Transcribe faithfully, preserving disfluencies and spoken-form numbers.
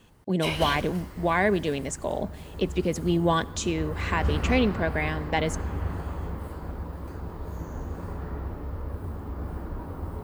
you know, why do why are we doing this goal? It's because we want to have a training program that is